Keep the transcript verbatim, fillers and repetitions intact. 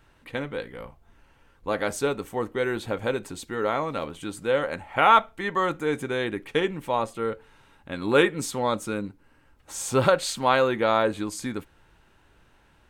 Kennebago. Like I said, the fourth graders have headed to Spirit Island. I was just there. And happy birthday today to Caden Foster and Leighton Swanson. Such smiley guys. You'll see the